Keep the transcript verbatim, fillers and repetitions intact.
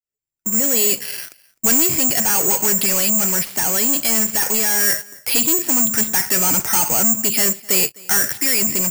really, when we think about what we're doing when we're selling, is that we are taking someone's perspective on a problem because they are experiencing a